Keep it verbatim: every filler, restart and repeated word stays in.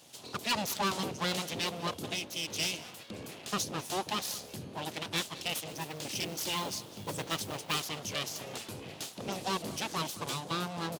Appealing Foreman, Ground Engineering Rep with A T G. Customer focus. We're looking at application-driven machine sales with the customer's best interest in new golden jiggers for the long-run